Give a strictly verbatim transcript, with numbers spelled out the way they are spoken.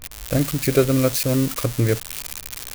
Dank Computersimulationen konnten wir